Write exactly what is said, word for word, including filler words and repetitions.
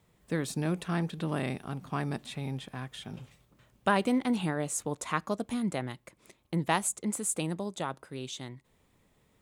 There is no time to delay on climate change action. Biden and Harris will tackle the pandemic, invest in sustainable job creation,